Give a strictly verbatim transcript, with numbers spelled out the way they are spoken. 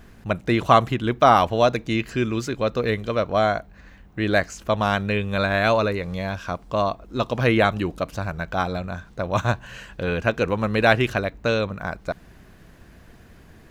มันตีความผิดหรือเปล่าเพราะว่าตะกี้คือรู้สึกว่าตัวเองก็แบบว่ารีแลกซ์ประมาณนึงแล้วอะไรอย่างเงี้ยครับก็เราก็พยายามอยู่กับสถานการณ์แล้วนะแต่ว่าเออถ้าเกิดว่ามันไม่ได้ที่คาแรคเตอร์มันอาจจะ